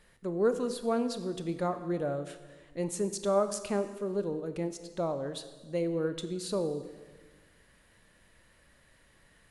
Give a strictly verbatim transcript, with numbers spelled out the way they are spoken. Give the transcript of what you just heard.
The worthless ones were to be got rid of, and since dogs count for little against dollars, they were to be sold.